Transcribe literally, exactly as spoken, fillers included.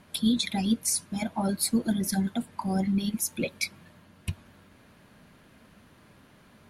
Cage riots were also a result of Cornell Split.